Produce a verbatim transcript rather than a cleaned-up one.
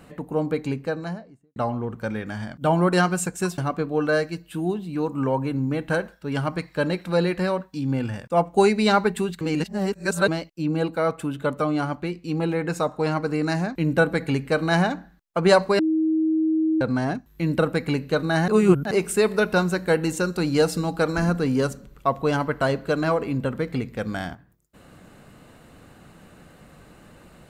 To Chrome पे click करना है, इसे डाउनलोड कर लेना है। डाउनलोड यहाँ पे सक्सेस, यहाँ पे बोल रहा है कि चूज योर लॉगिन मेथड, तो यहाँ पे कनेक्ट वैलेट है और ईमेल है, तो आप कोई भी यहाँ पे चूज मेल है। मैं ईमेल का चूज करता हूँ। यहाँ पे ईमेल एड्रेस आपको यहाँ पे देना है, इंटर पे क्लिक करना है। अभी आपको करना है, इंटर पे क्लिक करना है। Accept the terms and condition, तो यस नो करना है, तो यस आपको यहाँ पे टाइप करना है और इंटर पे क्लिक करना है।